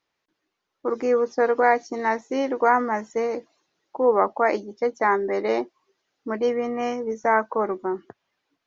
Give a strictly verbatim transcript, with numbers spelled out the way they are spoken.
Urwibutso rwa Kinazi rwamaze kubakwa igice cya mbere muri bine bizakorwa.